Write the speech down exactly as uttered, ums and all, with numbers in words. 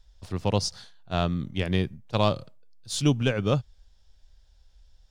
في الفرص. يعني ترى اسلوب لعبه